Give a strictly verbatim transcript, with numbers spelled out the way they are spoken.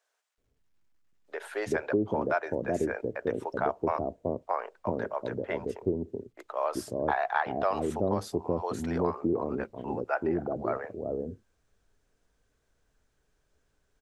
The face the and the paw, that is the, the, the, the focal point, point of the, of the, the painting, painting. Because, because I, I don't I, focus, I don't focus mostly on, on the clothes that they are wearing. wearing.